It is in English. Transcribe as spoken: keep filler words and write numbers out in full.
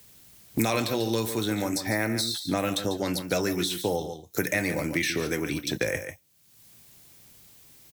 Not until a loaf was in one's hands, not until one's belly was full, could anyone be sure they would eat today.